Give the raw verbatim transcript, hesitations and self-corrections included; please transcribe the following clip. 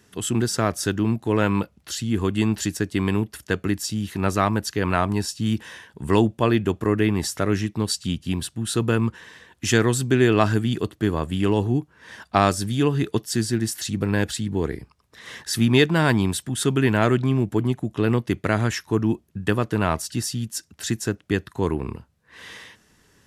osmdesát sedm kolem tří hodin třicet minut v Teplicích na Zámeckém náměstí vloupali do prodejny starožitností tím způsobem, že rozbili lahví od piva výlohu a z výlohy odcizili stříbrné příbory. Svým jednáním způsobili národnímu podniku Klenoty Praha škodu devatenáct tisíc třicet pět korun.